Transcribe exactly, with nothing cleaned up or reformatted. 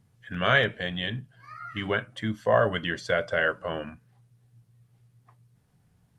In my opinion, you went too far with your satire poem.